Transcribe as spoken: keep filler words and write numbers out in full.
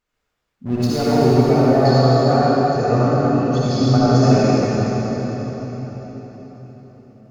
Gutxiago publikatzea eskatzea zerorren ikuskizun batez ari zen.